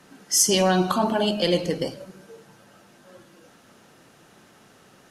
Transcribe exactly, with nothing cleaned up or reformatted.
Sheeran Company Ltd.